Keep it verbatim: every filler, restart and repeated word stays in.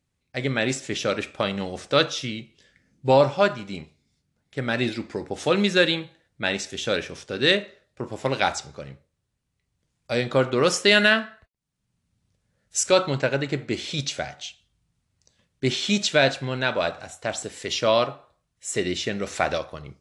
اگه مریض فشارش پایین افتاد چی؟ بارها دیدیم که مریض رو پروپوفول میذاریم، مریض فشارش افتاده، پروپوفول قطع میکنیم. آیا این کار درسته یا نه؟ اسکات معتقده که به هیچ وجه به هیچ وجه ما نباید از ترس فشار سدیشن رو فدا کنیم.